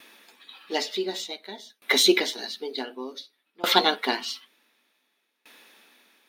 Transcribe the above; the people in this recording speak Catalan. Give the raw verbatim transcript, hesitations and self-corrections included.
Les figues seques, que sí que se les menja el gos, no fan el cas.